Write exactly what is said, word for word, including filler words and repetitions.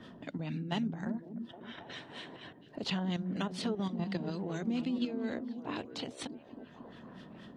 remember a time not so long ago, or maybe you're about to